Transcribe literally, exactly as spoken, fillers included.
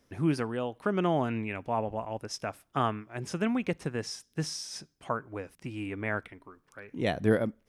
who's a real criminal and, you know, blah, blah, blah, all this stuff. Um, and so then we get to this this part with the American group, right? Yeah, they're um,